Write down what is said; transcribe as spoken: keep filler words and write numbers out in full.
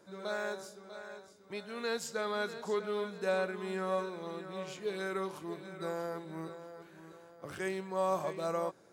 میدونستم از کدوم در میاد این شعر رو خوندم. آخه این ماه برام